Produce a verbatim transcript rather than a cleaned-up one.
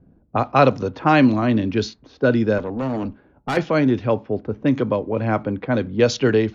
uh, out of the timeline and just study that alone, I find it helpful to think about what happened kind of yesterday